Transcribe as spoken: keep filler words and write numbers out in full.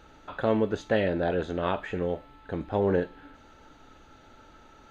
come with a stand. That is an optional component